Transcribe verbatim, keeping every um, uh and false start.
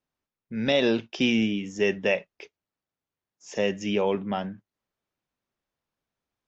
"Melchizedek," said the old man.